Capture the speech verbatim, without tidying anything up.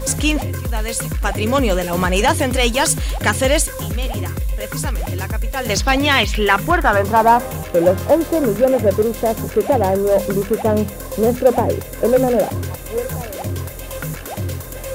quince ciudades patrimonio de la humanidad, entre ellas Cáceres y Mérida. Precisamente la capital de España es la puerta de entrada de los once millones de turistas que cada año visitan nuestro país. Elena Nevares.